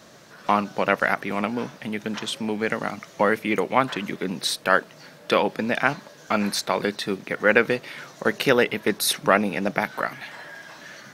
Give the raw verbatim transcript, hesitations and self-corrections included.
on whatever app you want to move, and you can just move it around. Or if you don't want to, you can start to open the app, uninstall it to get rid of it, or kill it if it's running in the background.